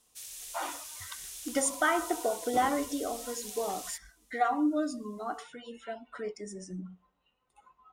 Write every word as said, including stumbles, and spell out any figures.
Despite the popularity of his works, Brown was not free from criticism.